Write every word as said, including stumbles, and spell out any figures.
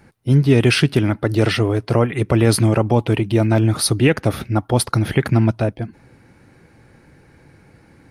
Индия решительно поддерживает роль и полезную работу региональных субъектов на постконфликтном этапе.